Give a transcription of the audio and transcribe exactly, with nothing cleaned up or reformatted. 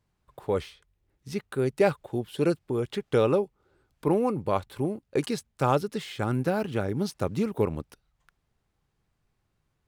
خوش ز کٲتِیاہ خوبصورت پٲٹھۍ چھ ٹٲلو پرون باتھ روم أکس تازہ تہٕ شاندار جایہ منٛز تبدیل کوٚرمت۔